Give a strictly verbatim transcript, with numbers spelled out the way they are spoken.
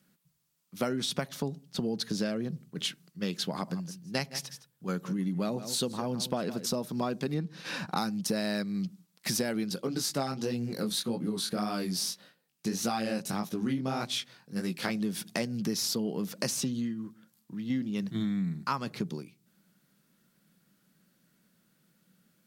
very respectful towards Kazarian, which makes what happens next work really well, somehow in spite of itself, in my opinion. And um, Kazarian's understanding of Scorpio Sky's desire to have the rematch, and then they kind of end this sort of S C U reunion mm. amicably.